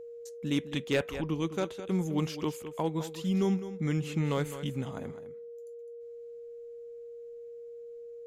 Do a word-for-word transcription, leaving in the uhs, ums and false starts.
lebte Gertrude Rückert im Wohnstift Augustinum, München-Neufriedenheim.